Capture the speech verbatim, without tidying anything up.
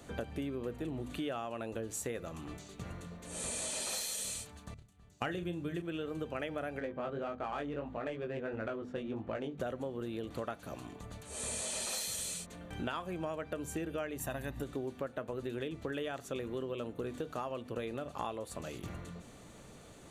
தீ விபத்தில் முக்கிய ஆவணங்கள் சேதம். அழிவின் விளிம்பிலிருந்து பனை மரங்களை பாதுகாக்க ஆயிரம் பனை விதைகள் நடவு செய்யும் பணி தர்மபுரியில் தொடக்கம். நாகை மாவட்டம் சீர்காழி சரகத்துக்கு உட்பட்ட பகுதிகளில் பிள்ளையார் சிலை ஊர்வலம் குறித்து காவல்துறையினர் ஆலோசனை.